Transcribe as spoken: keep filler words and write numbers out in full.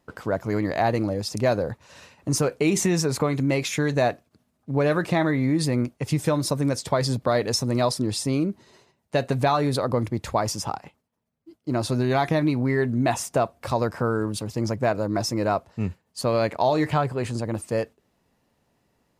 correctly when you're adding layers together. And so ACES is going to make sure that whatever camera you're using, if you film something that's twice as bright as something else in your scene, that the values are going to be twice as high. You know, so they're not going to have any weird messed up color curves or things like that that are messing it up. Mm. So like all your calculations are going to fit